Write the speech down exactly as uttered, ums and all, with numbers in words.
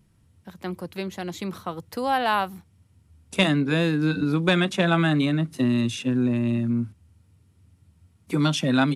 איך אתם כותבים שאנשים חרטו עליו? כן, זה, זו באמת שאלה מעניינת של... הייתי אומר שאלה